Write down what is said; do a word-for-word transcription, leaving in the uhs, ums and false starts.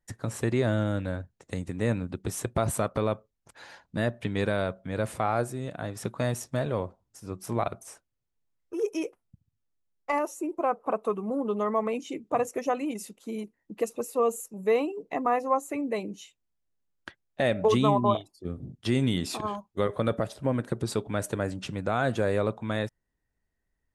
canceriana, tá entendendo? Depois que você passar pela, né, primeira, primeira fase, aí você conhece melhor esses outros lados. E, e é assim para para todo mundo? Normalmente, parece que eu já li isso, que o que as pessoas veem é mais o ascendente. É, Ou de não, não é? início, de início. Ah, Agora, quando a partir do momento que a pessoa começa a ter mais intimidade, aí ela começa